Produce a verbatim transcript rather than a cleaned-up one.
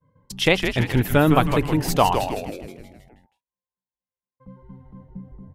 Check and confirm by clicking Start.